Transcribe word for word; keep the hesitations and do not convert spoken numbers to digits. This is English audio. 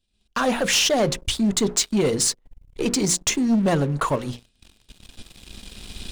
I have shed pewter tears. It is too melancholy.